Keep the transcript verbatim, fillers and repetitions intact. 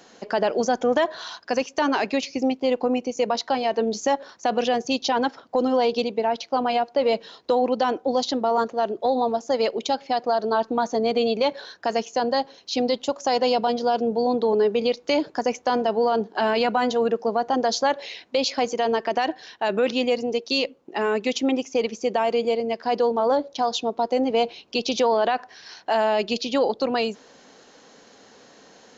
kadar uzatıldı. Kazakistan Göç Hizmetleri Komitesi Başkan Yardımcısı Sabırjan Seyitcanov konuyla ilgili bir açıklama yaptı ve doğrudan ulaşım bağlantılarının olmaması ve uçak fiyatlarının artması nedeniyle Kazakistan'da şimdi çok sayıda yabancıların bulunduğunu belirtti. Kazakistan'da bulunan e, yabancı uyruklu vatandaşlar beş Haziran'a kadar e, bölgelerindeki e, göçmenlik servisi dairelerine kaydolmalı, çalışma pateni ve geçici olarak e, geçici oturma izni